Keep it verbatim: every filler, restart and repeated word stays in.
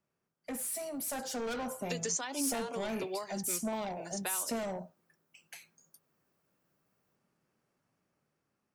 It seems such a little thing. The deciding so battle of the war has been fought in this valley. Still.